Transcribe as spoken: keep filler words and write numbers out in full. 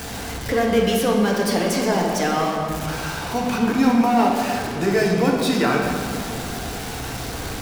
그런데 미소 엄마도 저를 찾아왔죠. 어, 방금이 엄마, 내가 이번 주에 야...